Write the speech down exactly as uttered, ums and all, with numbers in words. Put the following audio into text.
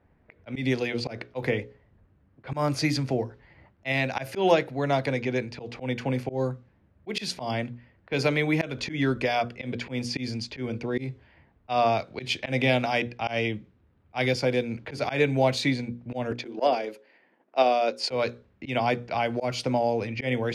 immediately it was like, okay, come on, season four. And I feel like we're not going to get it until twenty twenty-four, which is fine. Because, I mean, we had a two-year gap in between seasons two and three, uh, which, and again, I, I, I guess I didn't, because I didn't watch season one or two live. Uh, so, I, you know, I, I watched them all in January.